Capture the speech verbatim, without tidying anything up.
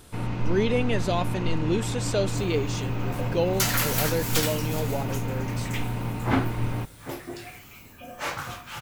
Breeding is often in loose association with gulls or other colonial water birds.